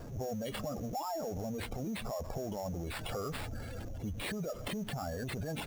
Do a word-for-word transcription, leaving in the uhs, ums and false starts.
Bull Mix went wild when his police car pulled onto his turf. He chewed up two tires, eventually